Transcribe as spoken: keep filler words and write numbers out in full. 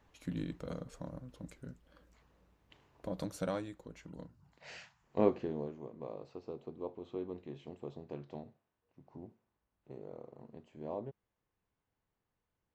particulier, pas, enfin, en tant que, pas en tant que salarié, quoi, tu vois. Ah, ok, ouais, je vois. Bah, ça, c'est à toi de voir, pose-toi les bonnes questions. De toute façon, t'as le temps, du coup, et, euh, et tu verras bien.